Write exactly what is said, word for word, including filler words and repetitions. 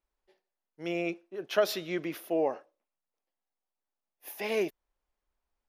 me, trusted you before. Faith